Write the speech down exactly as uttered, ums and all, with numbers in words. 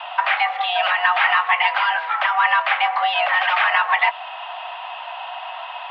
the scheme and I wanna for the golf. I wanna for the queens and I wanna for the